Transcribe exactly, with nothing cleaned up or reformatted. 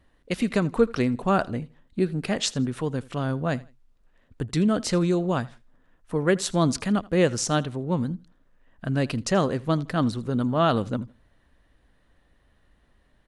If you come quickly and quietly, you can catch them before they fly away. But do not tell your wife, for red swans cannot bear the sight of a woman, and they can tell if one comes within a mile of them.